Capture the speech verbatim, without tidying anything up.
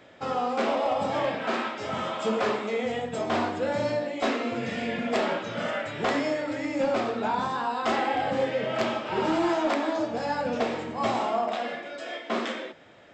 To the end of my journey, we realize, ooh, that is hard.